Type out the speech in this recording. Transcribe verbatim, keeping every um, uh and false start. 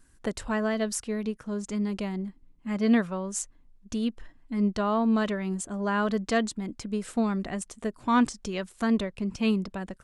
The twilight obscurity closed in again. At intervals, deep and dull mutterings allowed a judgment to be formed as to the quantity of thunder contained by the